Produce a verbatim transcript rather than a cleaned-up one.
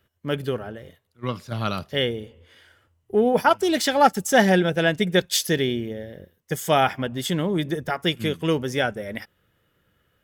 مقدور عليه يعني. الوقت سهالات ايه، وحاطين لك شغلات تسهل، مثلا تقدر تشتري تفاح ما ادري شنو تعطيك قلوب زياده يعني.